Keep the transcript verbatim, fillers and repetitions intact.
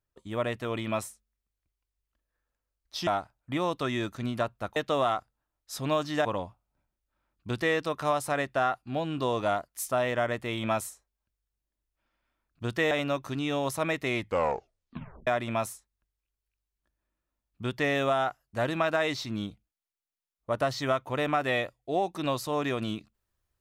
言われております。中は遼という国だったことは、その時代頃、武帝と交わされた問答が伝えられています。武帝の国を治めていたであります。武帝は達磨大師に、私はこれまで多くの僧侶に